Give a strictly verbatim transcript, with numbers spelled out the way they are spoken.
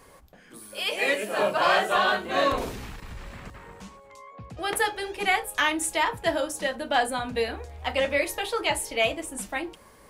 It's the Buzz on Boom! What's up, Boom Cadets? I'm Steph, the host of the Buzz on Boom. I've got a very special guest today. This is Frank.